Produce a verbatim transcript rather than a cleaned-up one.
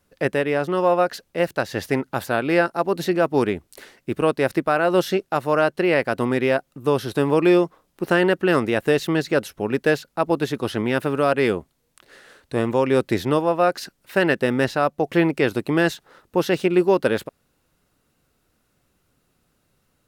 εταιρείας Novavax έφτασε στην Αυστραλία από τη Σιγκαπούρη. Η πρώτη αυτή παράδοση αφορά τρία εκατομμύρια δόσεις του εμβολίου που θα είναι πλέον διαθέσιμες για τους πολίτες από τις είκοσι μία Φεβρουαρίου. Το εμβόλιο της Novavax φαίνεται μέσα από κλινικές δοκιμές πως έχει λιγότερες